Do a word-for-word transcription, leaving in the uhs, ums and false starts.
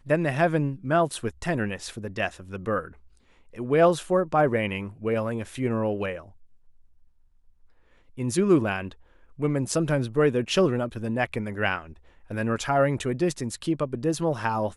Then the heaven melts with tenderness for the death of the bird. It wails for it by raining, wailing a funeral wail. In Zululand, women sometimes bury their children up to the neck in the ground, and then retiring to a distance keep up a dismal howl